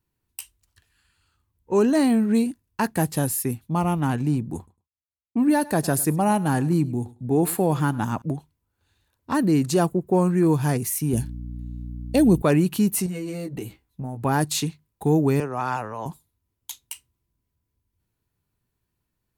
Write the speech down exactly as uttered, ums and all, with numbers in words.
Olee nri a kachasị mara n'ala Igbo? Nri a kachasị mara n'ala Igbo bụ ofe ọha na akpụ. A na-eji akwụkwọ nri ọha esi ya. E nwekwara ike itinye ya ede ma ọ bụ achị ka o wee rọọ arọ.